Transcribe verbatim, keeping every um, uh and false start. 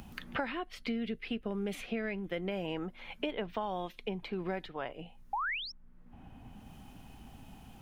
Perhaps due to people mishearing the name, it evolved into Rudgeway.